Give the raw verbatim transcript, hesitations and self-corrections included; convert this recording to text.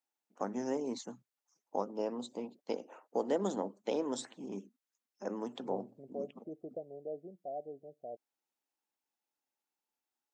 Pode ver isso. Podemos tem que ter. Podemos não, temos que ir. É muito bom. Não pode Muito bom. esquecer também das empadas, né, cara?